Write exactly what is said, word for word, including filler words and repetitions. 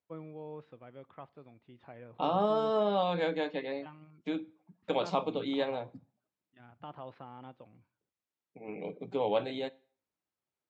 open world survival craft 这种题材的。啊 ，OK OK OK OK， 就跟我差不多一样啊。呀，大逃杀那种。嗯，跟我玩的一样。